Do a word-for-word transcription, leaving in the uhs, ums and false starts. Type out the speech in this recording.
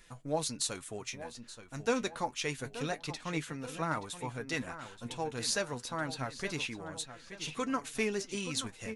wasn't so fortunate, and though the cockchafer collected honey from the flowers for her dinner and told her several times how pretty she was, she could not feel at ease with him.